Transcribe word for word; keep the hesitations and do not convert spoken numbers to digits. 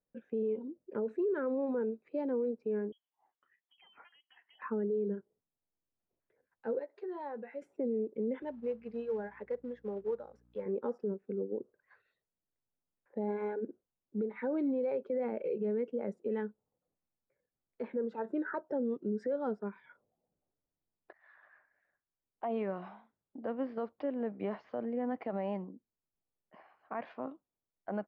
فيه أو فينا عمومًا، في أنا وأنتِ يعني. حوالينا. أوقات كده باحس إن إن إحنا بنجري ورا حاجات مش موجودة أص يعني أصلًا في الوجود. ف بنحاول نلاقي كده إجابات لأسئلة إحنا مش عارفين حتى ن نصيغها صح. أيوه، ده بالضبط اللي بيحصل لي أنا كمان. عارفة، أنا